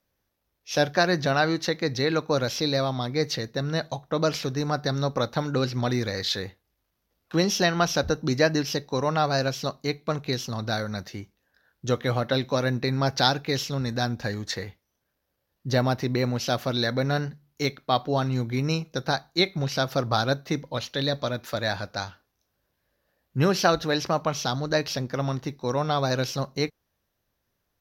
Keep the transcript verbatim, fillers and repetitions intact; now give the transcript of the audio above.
સરકારે જણાવ્યું છે કે જે લોકો રસી લેવા માંગે છે તેમને ઓક્ટોબર સુધીમાં તેમનો પ્રથમ ડોઝ મળી રહેશે. ક્વીન્સલેન્ડમાં સતત બીજા દિવસે કોરોના વાયરસનો એક પણ કેસ નોંધાયો નથી. જોકે હોટલ ક્વોરન્ટીનમાં ચાર કેસનું નિદાન થયું છે, જેમાંથી બે મુસાફર લેબનન, એક પાપુઆ ન્યૂ ગિની તથા એક મુસાફર ભારતથી ઓસ્ટ્રેલિયા પરત ફર્યા હતા. ન્યૂ સાઉથ વેલ્સમાં પણ સામુદાયિક સંક્રમણથી કોરોના વાયરસનો એક